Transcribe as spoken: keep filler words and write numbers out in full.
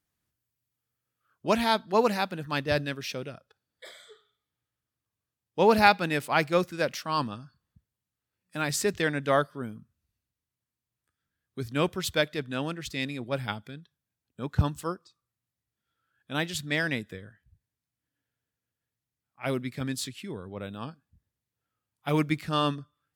What hap- what would happen if my dad never showed up? What would happen if I go through that trauma and I sit there in a dark room with no perspective, no understanding of what happened, no comfort, and I just marinate there? I would become insecure, would I not? I would become